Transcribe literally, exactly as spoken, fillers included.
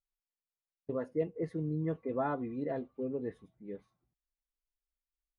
Sebastián es un niño que va a vivir al pueblo de sus tíos.